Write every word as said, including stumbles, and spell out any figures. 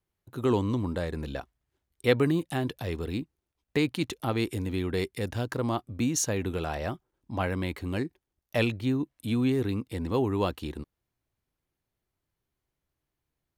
ക്കുകളൊന്നുമുണ്ടായിരുന്നില്ല. Ebony and Ivory, take it away എന്നിവയുടെ യഥാക്രമ B സൈഡുകളായ മഴമേഘങ്ങൾ, L give you A ring എന്നിവ ഒഴിവാക്കിയിരുന്നു.